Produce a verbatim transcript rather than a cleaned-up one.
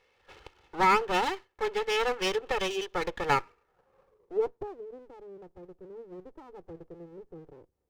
வாங்க கொஞ்ச நேரம் வெறும் தரையில் படுக்கலாம். எப்ப வெறும் தரையில படுக்கணும், எதுக்காக படுக்கணும்னு சொல்றேன்.